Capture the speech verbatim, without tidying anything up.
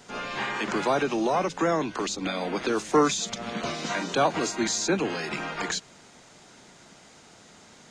They provided a lot of ground personnel with their first and doubtlessly scintillating experience.